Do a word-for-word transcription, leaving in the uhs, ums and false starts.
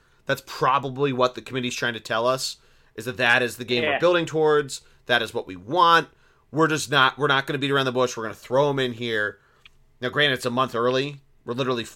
That's probably what the committee's trying to tell us, is that that is the game yeah. we're building towards. That is what we want. We're just not, we're not going to beat around the bush. We're going to throw them in here. Now, granted, it's a month early. We're literally